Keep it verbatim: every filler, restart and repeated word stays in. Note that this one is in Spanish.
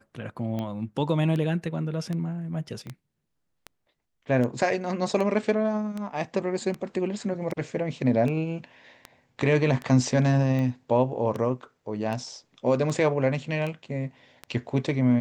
Claro, es como un poco menos elegante cuando lo hacen más, más chasis. Claro, o sea, no, no solo me refiero a, a esta progresión en particular, sino que me refiero en general. Creo que las canciones de pop o rock o jazz o de música popular en general que, que escucho, que me,